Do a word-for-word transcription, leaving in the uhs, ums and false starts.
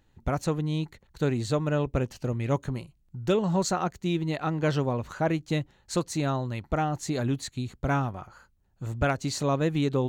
pracovník, ktorý zomrel pred tromi rokmi. Dlho sa aktívne angažoval v charite, sociálnej práci a ľudských právach. V Bratislave viedol